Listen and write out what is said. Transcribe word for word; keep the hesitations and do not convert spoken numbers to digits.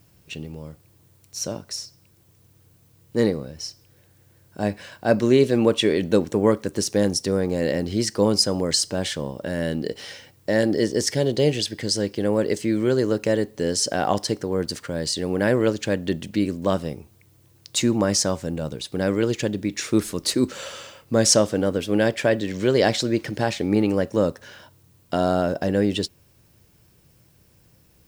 anymore. It sucks. Anyways, I I believe in what you're the the work that this man's doing, and, and he's going somewhere special, and and it's, it's kind of dangerous because, like, you know what, if you really look at it this, I'll take the words of Christ. You know, when I really tried to be loving to myself and others, when I really tried to be truthful to myself and others, when I tried to really actually be compassionate, meaning like, look, uh, I know you just